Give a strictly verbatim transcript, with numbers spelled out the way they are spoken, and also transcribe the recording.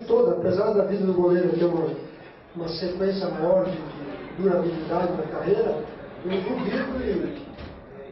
Toda, apesar da vida do goleiro ter uma, uma sequência maior de, de durabilidade na carreira, eu duvido e